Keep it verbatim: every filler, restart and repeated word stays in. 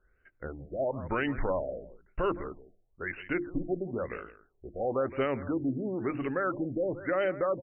And jobs bring pride. Purpose. They stitch people together. If all that sounds good to you, visit American Gas Giant dot